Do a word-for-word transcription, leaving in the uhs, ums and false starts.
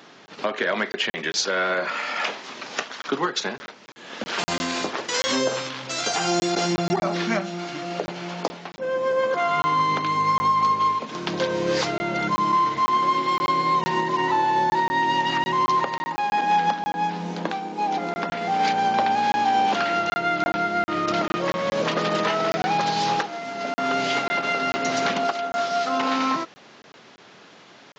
Okay, I'll make the changes. Uh, good work, Stan. Well, now...